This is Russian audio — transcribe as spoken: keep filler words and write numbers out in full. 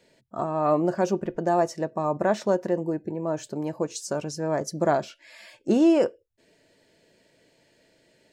нахожу преподавателя по браш-леттерингу и понимаю, что мне хочется развивать браш. И